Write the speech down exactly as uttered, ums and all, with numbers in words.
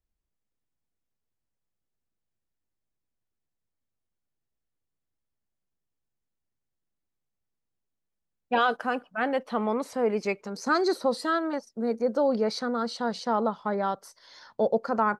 Ya kanki ben de tam onu söyleyecektim. Sence sosyal mes- medyada o yaşanan şaşalı hayat, o o kadar